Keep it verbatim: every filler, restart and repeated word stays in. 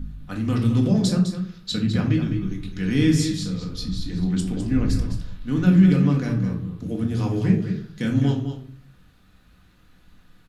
à l'image d'un no-bronx, hein, ça lui permet de récupérer s'il si si, si y a une mauvaise tournure, et cetera. Mais on a vu également, quand même, pour revenir à Roré, qu'à un moment,